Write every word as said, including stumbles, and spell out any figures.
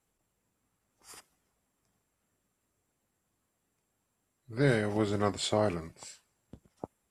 There was another silence.